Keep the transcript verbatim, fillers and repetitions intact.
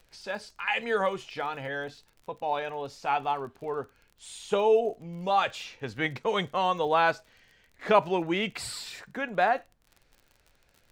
Success. I'm your host, John Harris, football analyst, sideline reporter. So much has been going on the last couple of weeks, good and bad.